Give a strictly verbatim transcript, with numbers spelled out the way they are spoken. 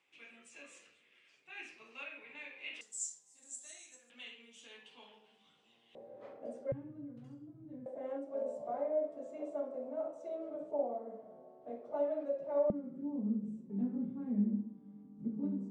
When it says, those below we know it is, it is they that have made me so tall. And scrambling around them, their fans would aspire to see something not seen before, like climbing the tower of dwarves, never higher, the glimpse